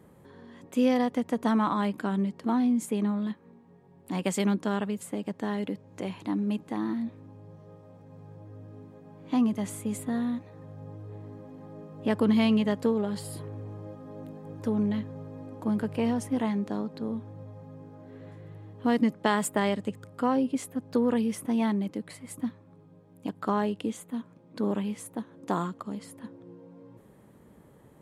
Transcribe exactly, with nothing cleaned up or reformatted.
Tiedät, että tämä aika on nyt vain sinulle, eikä sinun tarvitse eikä täydy tehdä mitään. Hengitä sisään, ja kun hengität ulos, tunne, kuinka kehosi rentoutuu. Voit nyt päästää irti kaikista turhista jännityksistä ja kaikista turhista taakoista.